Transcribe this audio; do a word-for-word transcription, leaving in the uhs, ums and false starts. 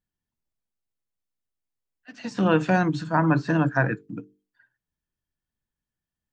هتحس هو فعلا بصفة عامة السينما اتحرقت.